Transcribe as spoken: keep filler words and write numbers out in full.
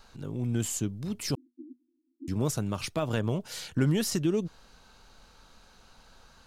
ou ne se bouture. Du moins, ça ne marche pas vraiment. Le mieux, c'est de le